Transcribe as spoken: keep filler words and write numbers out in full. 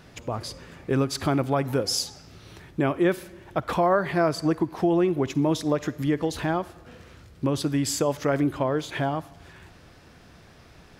box. It looks kind of like this. Now, if a car has liquid cooling, which most electric vehicles have, most of these self-driving cars have,